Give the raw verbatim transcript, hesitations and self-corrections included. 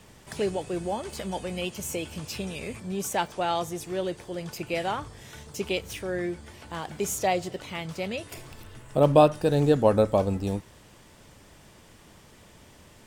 What we want and what we need to see continue. New South Wales is really pulling together to get through uh, this stage of the pandemic. और अब बात करेंगे border पाबंदियों